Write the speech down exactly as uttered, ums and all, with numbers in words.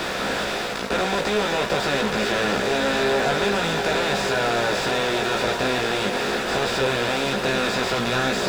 Per un motivo molto semplice, eh, a me non interessa se i due fratelli fossero in rete, se sognassero